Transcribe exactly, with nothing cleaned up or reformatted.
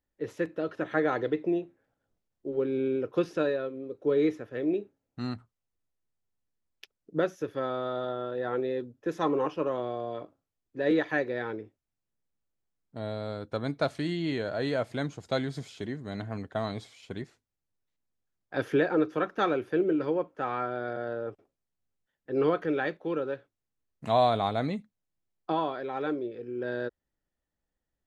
الست اكتر حاجه عجبتني، والقصه يا- كويسه، فاهمني؟ امم بس ف يعني تسعة من عشرة لأي حاجة يعني. آه، طب انت في اي افلام شفتها ليوسف الشريف بما ان احنا بنتكلم عن يوسف الشريف؟ أفلام، أنا اتفرجت على الفيلم اللي هو بتاع إن هو كان لعيب كورة ده. اه، العالمي. اه، العالمي.